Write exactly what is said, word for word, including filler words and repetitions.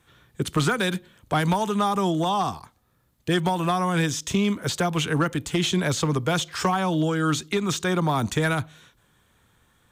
It's presented by Maldonado Law. Dave Maldonado and his team established a reputation as some of the best trial lawyers in the state of Montana.